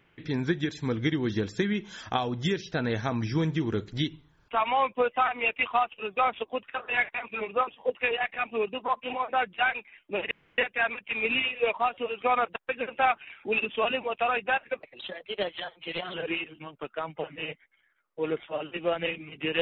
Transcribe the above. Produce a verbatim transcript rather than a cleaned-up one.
پنځه دېرش ملګري وژل سوي او دېرش تنه هم ژوندي ورک دي. تمام پوست‌های امنیتی خاص فرودگاه سقوط کرده، یک کمپ فرودگاه سقوط کرده، یک کمپ اردو باقی مانده. جنگ مدیریت امنیت ملی خاص فرودگاه را در گرفته، ولسوالی موترهای در شدید از جنگ جریان لري. موږ په کمپ باندې ولسوالي باندې مدیریت